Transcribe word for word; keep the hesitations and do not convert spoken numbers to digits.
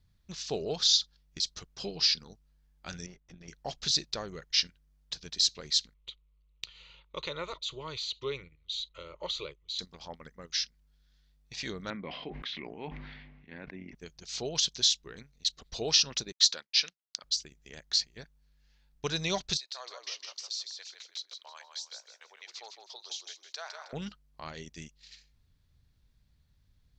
Force is proportional and the, in the opposite direction to the displacement. Okay, now that's why springs uh, oscillate with simple harmonic motion. If you remember Hooke's law, yeah, the, the, the force of the spring is proportional to the extension, that's the, the x here, but in the opposite direction, that's the significance of the minus there. You know, when you pull, pull the spring down, that is the